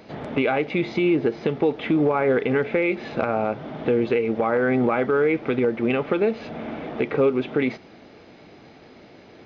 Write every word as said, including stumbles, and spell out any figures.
The I two C is a simple two-wire interface. Uh, there's a wiring library for the Arduino for this. The code was pretty